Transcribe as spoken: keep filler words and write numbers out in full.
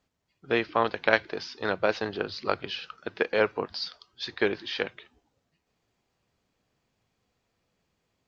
They found a cactus in a passenger's luggage at the airport's security check.